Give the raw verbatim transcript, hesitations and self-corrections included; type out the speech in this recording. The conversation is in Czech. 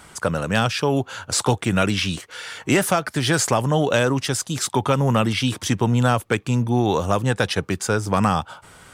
s Kamilem Jášou, skoky na lyžích. Je fakt, že slavnou éru českých skokanů na lyžích připomíná v Pekingu hlavně ta čepice zvaná